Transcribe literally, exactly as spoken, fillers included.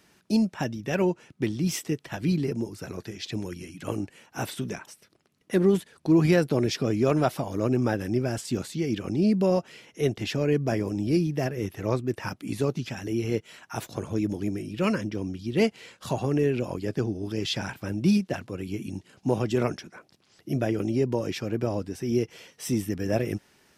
این پدیده رو به لیست طویل معضلات اجتماعی ایران افزوده است. امروز گروهی از دانشگاهیان و فعالان مدنی و سیاسی ایرانی با انتشار بیانیه‌ای در اعتراض به تبعیضاتی که علیه افغان‌های مقیم ایران انجام می‌گیره، خواهان رعایت حقوق شهروندی درباره این مهاجران شدند. این بیانیه با اشاره به حادثه سیزده بدر